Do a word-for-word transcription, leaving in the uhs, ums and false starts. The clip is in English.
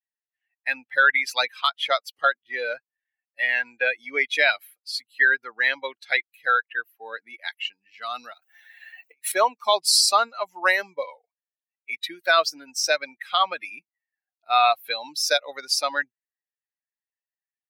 and parodies like Hot Shots Part Deux and uh, U H F secured the Rambo-type character for the action genre. A film called Son of Rambo, a two thousand seven comedy uh, film set over the summer